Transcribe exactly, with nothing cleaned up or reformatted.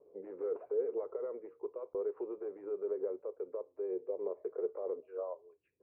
diverse, la care am discutat refuzul de viză de legalitate dat de doamna secretară generală